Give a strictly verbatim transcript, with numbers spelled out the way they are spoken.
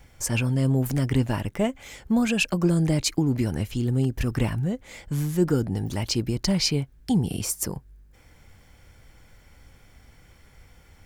Sażonemu w nagrywarkę możesz oglądać ulubione filmy i programy w wygodnym dla Ciebie czasie i miejscu.